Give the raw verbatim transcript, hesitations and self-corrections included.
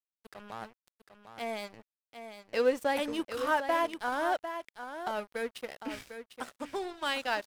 like a month, like a month, and and it was like and you caught like, back you up, back up a road trip, a road trip. Oh my gosh!